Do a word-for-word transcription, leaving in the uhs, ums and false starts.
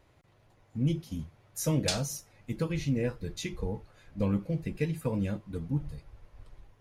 Niki Tsongas est originaire de Chico dans le comté californien de Butte.